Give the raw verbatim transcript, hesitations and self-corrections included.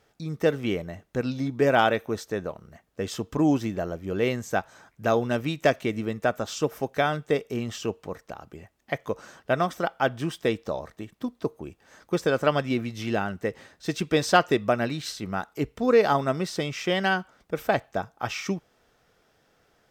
interviene per liberare queste donne dai soprusi, dalla violenza, da una vita che è diventata soffocante e insopportabile. Ecco, la nostra aggiusta i torti, tutto qui. Questa è la trama di Vigilante. Se ci pensate, banalissima, eppure ha una messa in scena perfetta, asciutta.